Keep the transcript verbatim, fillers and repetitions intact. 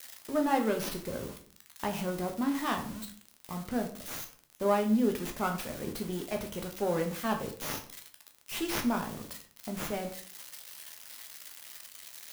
When I rose to go, I held out my hand, on purpose, though I knew it was contrary to the etiquette of foreign habits. She smiled and said,